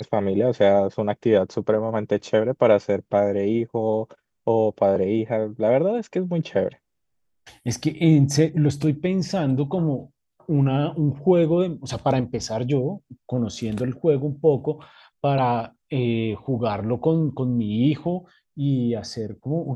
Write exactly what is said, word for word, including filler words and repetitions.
familia, o sea, es una actividad supremamente chévere para ser padre-hijo o padre-hija. La verdad es que es muy chévere. Es que en se- lo estoy pensando como una, un juego de, o sea, para empezar yo, conociendo el juego un poco, para eh, jugarlo con, con mi hijo y hacer como